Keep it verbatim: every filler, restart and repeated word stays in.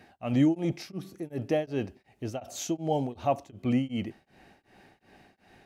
And the only truth in a desert is that someone will have to bleed.